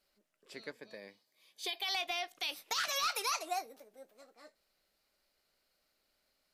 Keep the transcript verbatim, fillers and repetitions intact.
Chocolate. Chocolate.